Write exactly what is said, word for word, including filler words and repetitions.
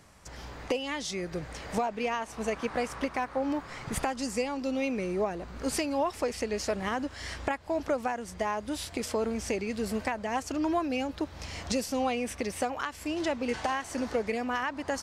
tem agido. Vou abrir aspas aqui para explicar como está dizendo no e-mail. Olha, o senhor foi selecionado para comprovar os dados que foram inseridos no cadastro no momento de sua inscrição, a fim de habilitar-se no programa habitacional.